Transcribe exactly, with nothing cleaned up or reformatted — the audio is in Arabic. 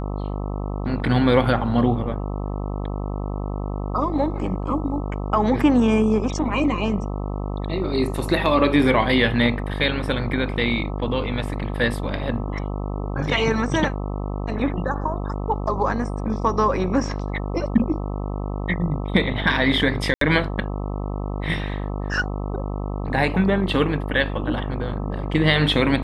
ممكن هم يروحوا يعمروها بقى. اه ممكن، اه ممكن، او ممكن ي- يعيشوا معانا عادي. ايوه، يستصلحوا اراضي زراعيه هناك. تخيل مثلا كده تلاقي فضائي ماسك الفاس وقاعد تخيل بيحكي. مثلا يفتحوا ابو انس الفضائي مثلا. عليه شويه شاورما. ده هيكون بيعمل شاورما فراخ ولا لحمه؟ ده ده اكيد هيعمل شاورما